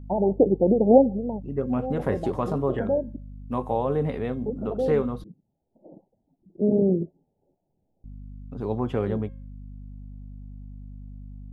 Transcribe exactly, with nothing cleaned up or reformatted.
À đối chuyện thì tớ đi được luôn nhưng mà đi được mà nhưng phải chịu khó sample chẳng. Nó có liên hệ với em đội sale nó. Ừ. Nó sẽ có voucher cho mình.